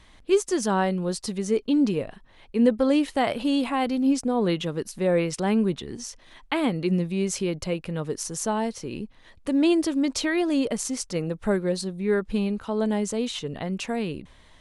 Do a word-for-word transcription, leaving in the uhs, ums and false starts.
His design was to visit India, in the belief that he had in his knowledge of its various languages, and in the views he had taken of its society, the means of materially assisting the progress of European colonization and trade.